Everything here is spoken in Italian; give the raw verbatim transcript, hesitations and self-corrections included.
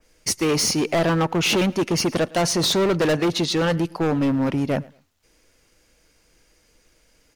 stessi erano coscienti che si trattasse solo della decisione di come morire.